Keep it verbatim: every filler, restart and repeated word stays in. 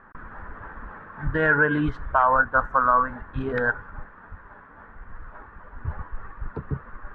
They released Power the following year.